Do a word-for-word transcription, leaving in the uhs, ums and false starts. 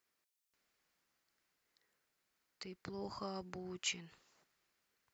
ты плохо обучен